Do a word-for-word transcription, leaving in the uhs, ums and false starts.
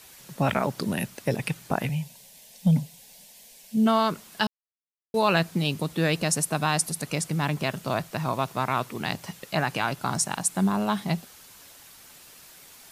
varautuneet eläkepäiviin? No, no äh, puolet niin kuin työikäisestä väestöstä keskimäärin kertoo, että he ovat varautuneet eläkeaikaan säästämällä. Et